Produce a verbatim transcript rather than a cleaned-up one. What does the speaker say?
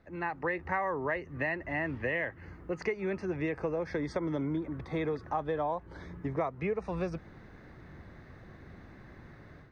getting that brake power right then and there. Let's get you into the vehicle though, show you some of the meat and potatoes of it all. You've got beautiful visibility.